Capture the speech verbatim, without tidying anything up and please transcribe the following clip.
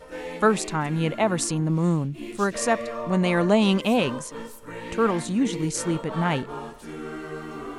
First time he had ever seen the moon, for except when they are laying eggs. Turtles usually sleep at night.